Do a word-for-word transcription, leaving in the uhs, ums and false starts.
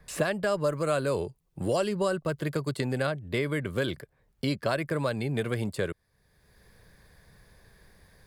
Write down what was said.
Santa బార్బరాలో volleyball పత్రికకు చెందిన David విల్క్ ఈ కార్యక్రమాన్ని నిర్వహించారు.